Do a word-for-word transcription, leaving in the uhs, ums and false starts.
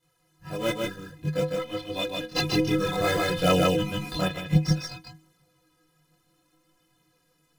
However, the government was reluctant to give the required development planning assistance.